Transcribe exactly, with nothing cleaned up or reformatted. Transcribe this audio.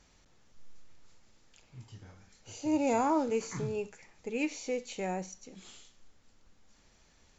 сериал лесник три все части